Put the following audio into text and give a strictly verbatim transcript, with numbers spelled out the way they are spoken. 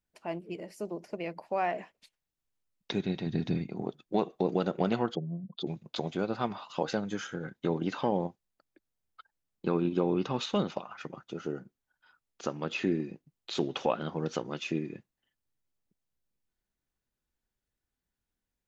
团体的速度特别快呀。对对对对对，我我我我那我那会儿总总总觉得他们好像就是有一套有一有一套算法是吧？就是怎么去组团或者怎么去